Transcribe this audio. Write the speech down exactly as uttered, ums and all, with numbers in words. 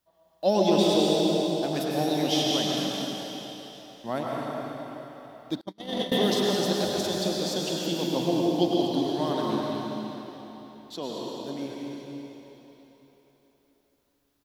all your soul and with all your strength. Right? The command verse is the epicenter of the central theme of the whole book of Deuteronomy. So, let me